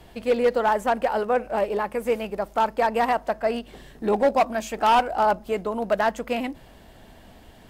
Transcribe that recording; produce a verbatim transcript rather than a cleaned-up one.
के लिए तो राजस्थान के अलवर इलाके से इन्हें गिरफ्तार किया गया है। अब तक कई लोगों को अपना शिकार ये दोनों बना चुके हैं।